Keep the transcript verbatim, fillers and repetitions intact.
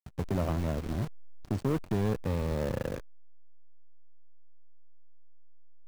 côté leur engagement. C'est sûr que euh,